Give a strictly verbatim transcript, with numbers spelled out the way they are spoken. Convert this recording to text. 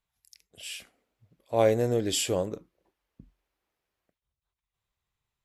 Ş- Aynen öyle şu anda.